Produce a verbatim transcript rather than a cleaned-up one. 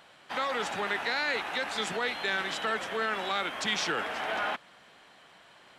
Noticed when a guy gets his weight down, he starts wearing a lot of T-shirts.